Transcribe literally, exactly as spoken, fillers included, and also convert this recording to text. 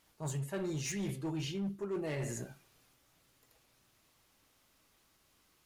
dans une famille juive d'origine polonaise.